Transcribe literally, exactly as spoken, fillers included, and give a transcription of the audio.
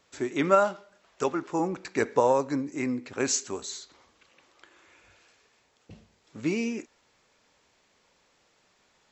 Für immer, Doppelpunkt, geborgen in Christus. Wie